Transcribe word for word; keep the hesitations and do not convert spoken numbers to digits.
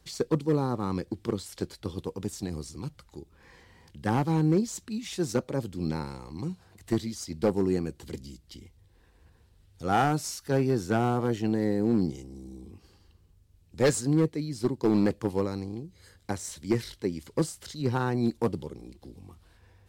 když se odvoláváme uprostřed tohoto obecného zmatku, dává nejspíše zapravdu nám, kteří si dovolujeme tvrditi. Láska je závažné umění. Vezměte ji z rukou nepovolaných a svěřte ji v ostříhání odborníkům.